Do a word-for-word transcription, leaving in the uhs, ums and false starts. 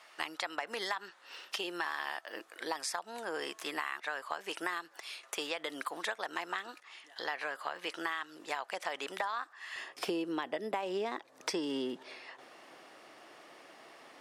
một nghìn chín trăm bảy mươi lăm, khi mà làn sóng người tị nạn rời khỏi Việt Nam thì gia đình cũng rất là may mắn là rời khỏi Việt Nam vào cái thời điểm đó. Khi mà đến đây á, thì